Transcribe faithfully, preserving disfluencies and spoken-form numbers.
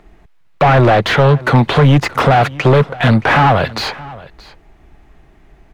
Bilateral complete cleft lip and palate.